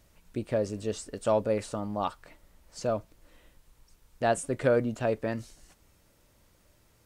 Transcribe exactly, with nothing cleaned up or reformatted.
because it just it's all based on luck. So that's the code you type in.